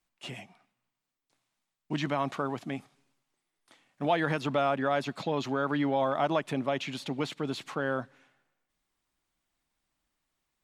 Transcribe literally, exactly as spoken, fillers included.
king. Would you bow in prayer with me? And while your heads are bowed, your eyes are closed, wherever you are, I'd like to invite you just to whisper this prayer